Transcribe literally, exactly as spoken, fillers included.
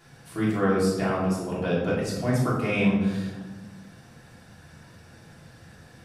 free throws down just a little bit, but his points per game